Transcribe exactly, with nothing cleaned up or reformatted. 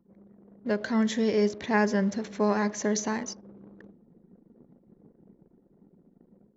The country is pleasant for exercise.